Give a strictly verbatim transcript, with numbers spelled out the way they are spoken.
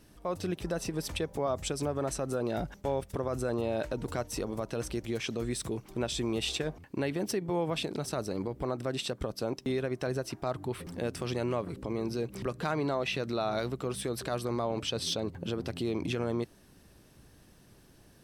Od likwidacji Wysp Ciepła przez nowe nasadzenia po wprowadzenie edukacji obywatelskiej o środowisku w naszym mieście najwięcej było właśnie nasadzeń, bo ponad dwadzieścia procent i rewitalizacji parków, e, tworzenia nowych pomiędzy blokami na osiedlach, wykorzystując każdą małą przestrzeń, żeby takie zielone miejsce